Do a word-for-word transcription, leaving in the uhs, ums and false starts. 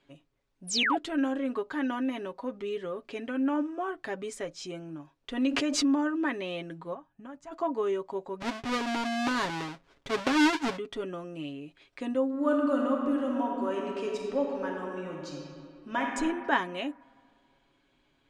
Ji duto noringo ka noneno kobiro kendo nomor kabisa chieng'no. To nikech mor mane en go, nochako goyo koko gi dwol mamalo. To bang'e ji duto nong'eye, kendo wuon go nobiro mogoye nikech buok manomiyo ji. Matin bang'e,